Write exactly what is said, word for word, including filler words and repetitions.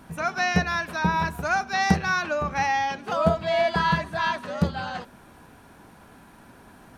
Sauvez l'Alsace, sauvez la Lorraine, sauvez l'Alsace, sauvez